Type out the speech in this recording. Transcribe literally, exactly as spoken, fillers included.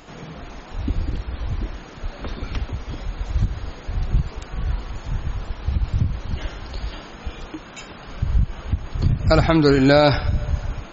الحمد لله